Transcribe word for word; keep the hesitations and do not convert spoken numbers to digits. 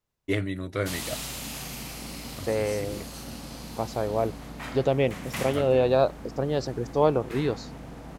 diez minutos de mi casa. No sé si... Se pasa igual. Yo también, extraño de allá, extraño de San Cristóbal los ríos.